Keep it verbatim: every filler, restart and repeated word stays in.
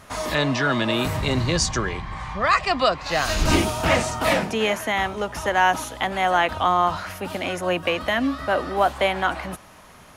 and Germany in history. Crack a book, John. D S M looks at us and they're like, oh, we can easily beat them, but what they're not considering